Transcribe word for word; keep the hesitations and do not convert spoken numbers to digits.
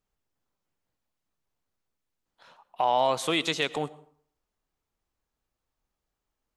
哦，所以这些公